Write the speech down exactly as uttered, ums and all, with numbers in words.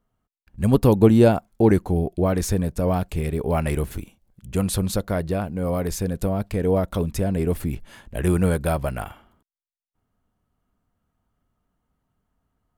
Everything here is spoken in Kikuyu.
Nĩ mũtongoria ũrĩkũ warĩ seneta wa kerĩ wa Nairobi? Johnson Sakaja niwe warĩ seneta wa kerĩ wa kaunti ya Nairobi na rĩu niwe governor.